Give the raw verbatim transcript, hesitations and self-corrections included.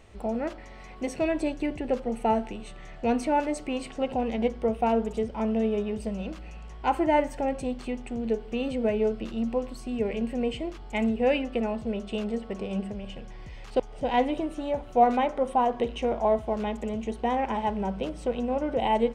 corner. This is going to take you to the profile page. Once you're on this page, click on edit profile, which is under your username. After that, it's going to take you to the page where you'll be able to see your information, and here you can also make changes with the information. So, so as you can see here, for my profile picture or for my Pinterest banner, I have nothing. So in order to add it,